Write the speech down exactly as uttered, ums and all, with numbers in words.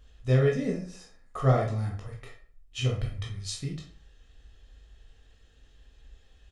"There it is," cried Lamp-Wick, jumping to his feet.